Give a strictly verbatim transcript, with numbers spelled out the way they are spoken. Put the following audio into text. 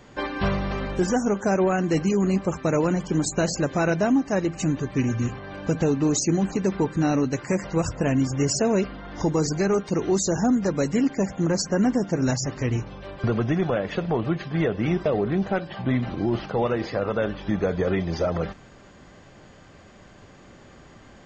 د زهرو کاروان د دې اونۍ په خپرونه کې مستاش لپاره دا مطالب چمتو کړي دي. په تودو سیمو کې د کوکنارو د کښت وخت رانږدې شوی، خو بزګرو تر اوسه هم د بدیل کښت مرسته نه ده ترلاسه کړې. د بدیلي معیشت موضوع چې دوی یادوي، اولین کار چې دوی اوس کولی شي هغه دا دی چې دوی د اډیارۍ نظام